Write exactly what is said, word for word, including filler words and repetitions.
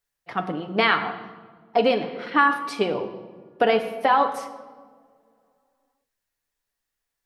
company. Now, I didn't have to, but I felt